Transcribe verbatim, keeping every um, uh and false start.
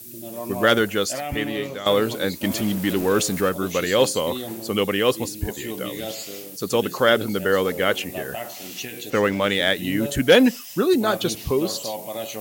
would rather just pay the eight dollars and continue to be the worst and drive everybody else off, so nobody else wants to pay the eight dollars. So it's all the crabs in the barrel that got you here, throwing money at you to then really not just post